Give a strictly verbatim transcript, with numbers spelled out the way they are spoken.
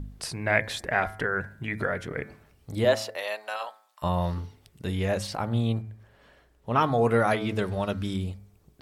next after you graduate? Yes and no. Um, the yes, I mean, when I'm older, I either want to be